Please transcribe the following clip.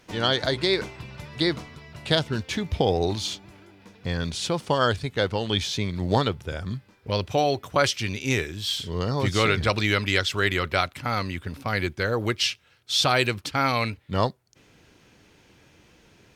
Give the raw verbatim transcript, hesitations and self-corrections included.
You know, I, I gave gave Catherine two polls, and so far I think I've only seen one of them. Well, the poll question is, well, if you go see. to W M D X radio dot com, you can find it there. Which side of town? No.